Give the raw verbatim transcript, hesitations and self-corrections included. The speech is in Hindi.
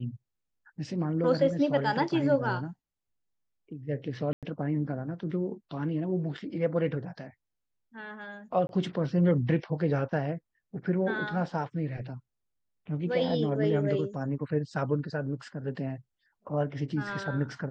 जैसे मान लो प्रोसेस नहीं पता ना चीजों का, एग्जैक्टली सौ लीटर पानी निकाला ना, तो जो पानी है ना वो मोस्टली इवेपोरेट हो जाता है, हाँ हाँ और कुछ परसेंट जो ड्रिप होके जाता है वो फिर वो हाँ उतना साफ नहीं रहता, क्योंकि क्या है वही नॉर्मली वही हम देखो वही पानी को फिर साबुन के साथ मिक्स कर देते हैं और किसी चीज के साथ हाँ मिक्स कर